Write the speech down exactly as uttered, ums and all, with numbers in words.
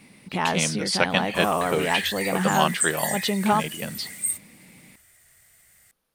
Kaz, you're kind of like, well, are we actually going to have Montreal much in common? Canadiens.